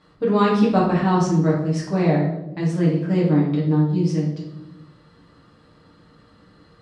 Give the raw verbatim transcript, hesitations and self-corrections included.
But why keep up a house in Berkeley Square, as Lady Clavering did not use it?